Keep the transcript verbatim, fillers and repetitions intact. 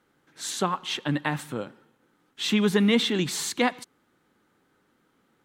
Such an effort. She was initially skeptical.